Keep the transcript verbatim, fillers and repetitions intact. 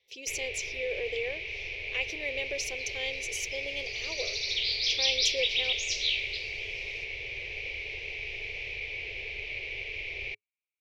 few cents here or there. I can remember sometimes spending an hour trying to account